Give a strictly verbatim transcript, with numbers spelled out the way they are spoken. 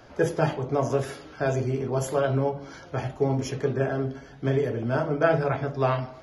تفتح وتنظف هذه الوصلة لأنه راح تكون بشكل دائم مليئة بالماء. من بعدها راح نطلع